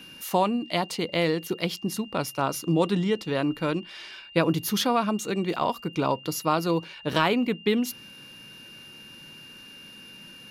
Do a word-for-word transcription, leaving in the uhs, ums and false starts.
von R T L zu echten Superstars modelliert werden können. Ja, und die Zuschauer haben es irgendwie auch geglaubt. Das war so reingebimst.